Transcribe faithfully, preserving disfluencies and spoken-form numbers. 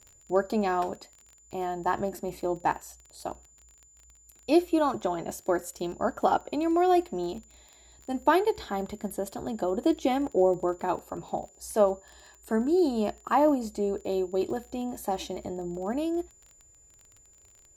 working out, and that makes me feel best. So if you don't join a sports team or club and you're more like me, then find a time to consistently go to the gym or work out from home. So for me, I always do a weightlifting session in the morning.